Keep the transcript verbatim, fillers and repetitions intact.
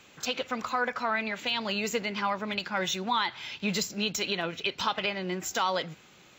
take it from car to car in your family, use it in however many cars you want. You just need to, you know, it, pop it in and install it